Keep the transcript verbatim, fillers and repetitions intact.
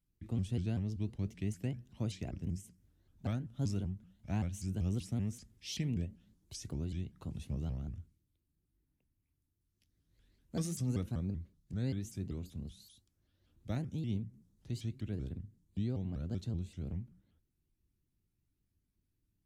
Konuşacağımız bu podcast'e hoş geldiniz. Ben hazırım. Eğer siz de hazırsanız şimdi psikoloji konuşma zamanı. Nasılsınız efendim? Neler hissediyorsunuz? Ben iyiyim. Teşekkür ederim. İyi olmaya da çalışıyorum.